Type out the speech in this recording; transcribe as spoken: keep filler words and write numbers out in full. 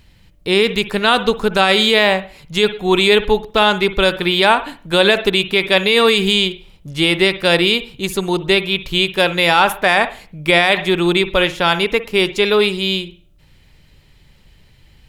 एह् दिक्खना दुखदाई ऐ जे कूरियर भुगतान दी प्रक्रिया गलत तरीके कन्नै होई ही, जेह्दे करी इस मुद्दे गी ठीक करने आस्तै गैर-जरूरी परेशानी ते खेचल होई ही।